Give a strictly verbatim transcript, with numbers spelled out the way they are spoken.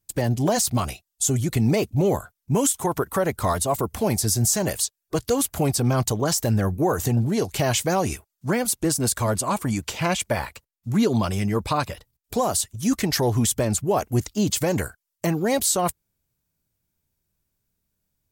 spend less money so you can make more. Most corporate credit cards offer points as incentives, but those points amount to less than their worth in real cash value. Ramps Business Cards offer you cash back, real money in your pocket. Plus, you control who spends what with each vendor. And Ramps software